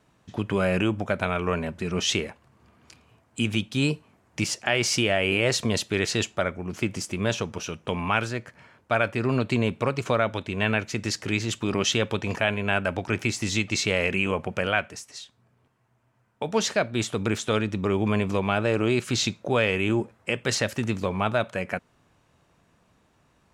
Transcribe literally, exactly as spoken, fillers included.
του αερίου που καταναλώνει από τη Ρωσία. Ειδικοί της άι σι άι ες, μιας υπηρεσίας που παρακολουθεί τις τιμές, όπως ο Τόμ Μάρζεκ, παρατηρούν ότι είναι η πρώτη φορά από την έναρξη της κρίσης που η Ρωσία αποτυγχάνει να ανταποκριθεί στη ζήτηση αερίου από πελάτες της. Όπως είχα πει στο Brief Story την προηγούμενη εβδομάδα, η ροή φυσικού αερίου έπεσε αυτή τη βδομάδα από τα εκατό